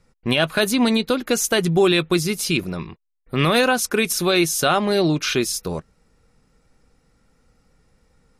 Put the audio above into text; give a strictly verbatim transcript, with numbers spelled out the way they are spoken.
Необходимо не только стать более позитивным, но и раскрыть свои самые лучшие стороны.